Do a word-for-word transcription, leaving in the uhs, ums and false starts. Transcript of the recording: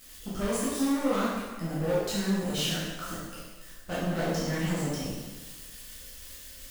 He placed the key in the lock, and the bolt turned with a sharp click. Button-Bright did not hesitate.